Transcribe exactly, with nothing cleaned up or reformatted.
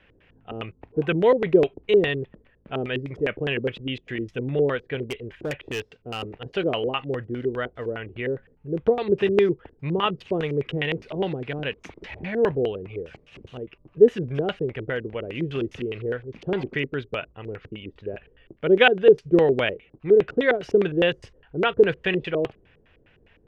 Um, but the more we go in, um, as you can see, I planted a bunch of these trees, the more it's going to get infectious. Um, I still got a lot more dude around here. And the problem with the new mob spawning mechanics, oh my god, it's terrible in here. Like, this is nothing compared to what I usually see in here. There's tons of creepers, but I'm going to get used to that. But I got this doorway. I'm going to clear out some of this. I'm not going to finish it all